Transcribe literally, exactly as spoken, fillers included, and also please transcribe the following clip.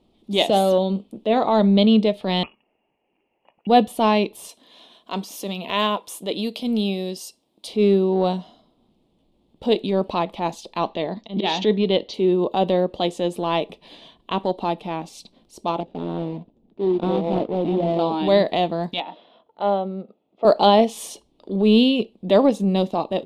Yes. So there are many different websites, I'm assuming apps, that you can use to put your podcast out there and yeah. distribute it to other places like Apple Podcast, Spotify, Google, uh, wherever. Yeah. Um, for us, we there was no thought that